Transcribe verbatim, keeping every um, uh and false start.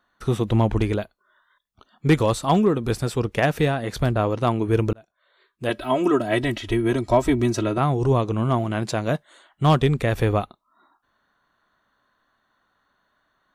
சுத்தமாக பிடிக்கல. பிகாஸ் அவங்களோட பிஸ்னஸ் ஒரு கேஃபேயாக எக்ஸ்பேண்ட் ஆகிறது அவங்க விரும்பலை. தட் அவங்களோட ஐடென்டிட்டி வெறும் காஃபி பீன்ஸில் தான் உருவாகணும்னு அவங்க நினச்சாங்க, நாட் இன் கேஃபேவா.